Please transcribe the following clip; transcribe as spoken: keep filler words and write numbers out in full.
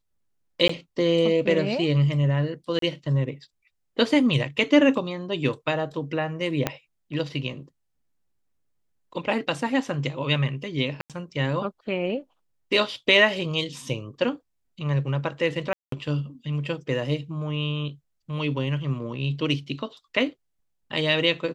Este, pero sí, Ok. en general podrías tener eso. Entonces, mira, ¿qué te recomiendo yo para tu plan de viaje? Y lo siguiente, compras el pasaje a Santiago, obviamente, llegas a Santiago, Ok. te hospedas en el centro, en alguna parte del centro, hay muchos, hay muchos hospedajes muy, muy buenos y muy turísticos, ¿ok? Ahí habría que